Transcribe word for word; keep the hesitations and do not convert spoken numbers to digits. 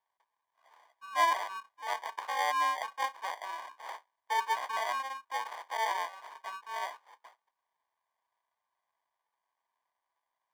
Then, let a calming assessment in it, so this moment is stillness and bliss.